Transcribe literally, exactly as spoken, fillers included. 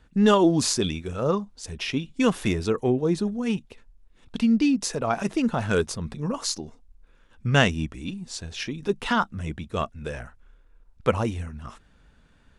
"No, silly girl," said she, "your fears are always awake." "But indeed," said I, "I think I heard something rustle." "Maybe," says she, "the cat may be gotten there, but I hear nothing."